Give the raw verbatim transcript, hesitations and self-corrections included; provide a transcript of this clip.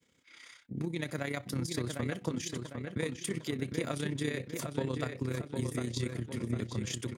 bugüne kadar yaptığınız bugüne çalışmaları, kadar konuştuğunuz çalışmaları ve Türkiye'deki az önce futbol odaklı izleyici kültürünü de konuştuk.